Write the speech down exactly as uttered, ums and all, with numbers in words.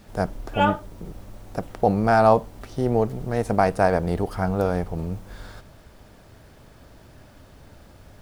แต่ผมแต่ผมมาแล้วพี่มุดไม่สบายใจแบบนี้ทุกครั้งเลยผม